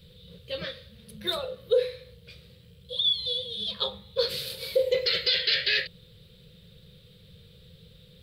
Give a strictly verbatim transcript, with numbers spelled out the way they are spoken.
Come on. Go.